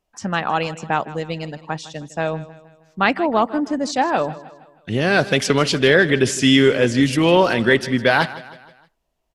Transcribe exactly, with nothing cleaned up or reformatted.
to my audience about living in the question. So Michael, welcome to the show. Yeah, thanks so much, Adair. Good to see you as usual and great to be back.